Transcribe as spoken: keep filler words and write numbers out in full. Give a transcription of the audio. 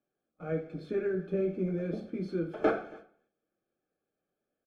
I considered taking this piece of